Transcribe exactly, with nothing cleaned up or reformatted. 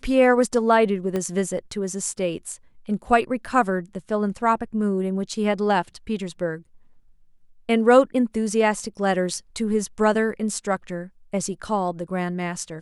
Pierre was delighted with his visit to his estates and quite recovered the philanthropic mood in which he had left Petersburg, and wrote enthusiastic letters to his brother instructor, as he called the Grand Master.